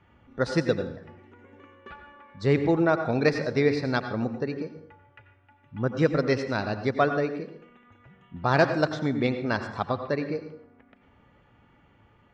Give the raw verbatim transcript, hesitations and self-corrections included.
પ્રસિદ્ધ બન્યા. જયપુરના કોંગ્રેસ અધિવેશનના પ્રમુખ તરીકે, મધ્યપ્રદેશના રાજ્યપાલ તરીકે, ભારત લક્ષ્મી બેંકના સ્થાપક તરીકે,